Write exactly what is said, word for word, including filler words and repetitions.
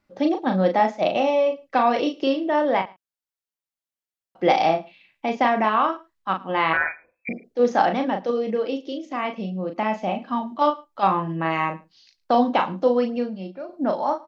Thứ nhất là người ta sẽ coi ý kiến đó là hợp lệ hay sao đó, hoặc là tôi sợ nếu mà tôi đưa ý kiến sai thì người ta sẽ không có còn mà tôn trọng tôi như ngày trước nữa.